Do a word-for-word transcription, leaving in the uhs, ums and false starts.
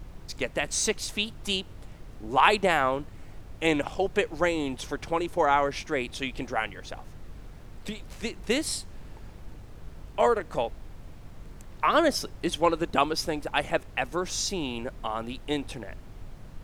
Get that six feet deep, lie down, and hope it rains for twenty-four hours straight so you can drown yourself. The, the, this article, honestly, is one of the dumbest things I have ever seen on the internet.